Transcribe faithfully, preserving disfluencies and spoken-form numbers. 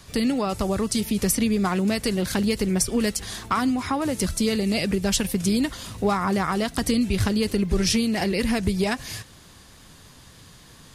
وتورطه في تسريب معلومات للخلية المسؤولة عن محاولة اغتيال النائب رضا شرف الدين وعلى علاقة بخلية البرجين الإرهابية.